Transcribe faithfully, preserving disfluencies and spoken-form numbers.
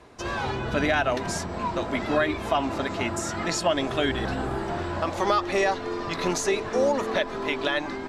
For the adults, that'll be great fun for the kids, this one included. And from up here, you can see all of Peppa Pig Land